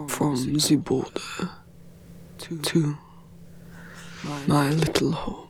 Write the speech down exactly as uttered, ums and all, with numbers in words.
from the border to my little home.